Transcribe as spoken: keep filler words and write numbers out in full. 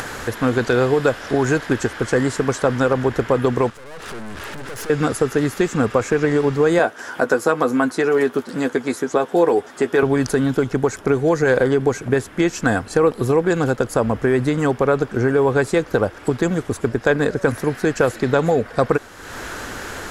Вясной гэтага года у Жытвічах пачаліся маштабныя работы па добраўпарадкаванню. Непасрэдна сацыялістычную пашырылі ўдвая, а таксама зманціравалі тут некалькі светлафораў. Цяпер вуліца не толькі больш прыгожая, але больш бяспечная. Сярод зробленага таксама прывядзенне ў парадак жыллёвага сектара, у тым ліку з капітальнай рэканструкцыяй часткі дамоў.